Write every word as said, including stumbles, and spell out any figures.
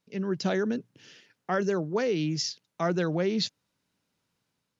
in retirement? Are there ways, are there ways